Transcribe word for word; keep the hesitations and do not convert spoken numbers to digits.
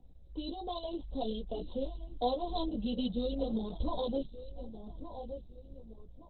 তিরুমালাই স্থলের কাছে অরহান্তগিরি জৈন মঠ অবস্থিত।